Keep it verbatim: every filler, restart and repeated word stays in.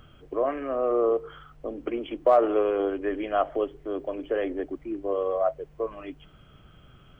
În principal de vină a fost conducerea executivă a Teflonului.